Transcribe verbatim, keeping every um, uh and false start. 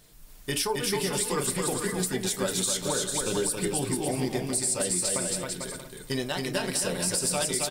It shortly it became a sport of people previously described as squares, that is, people who only did what society expected. In an academic setting, society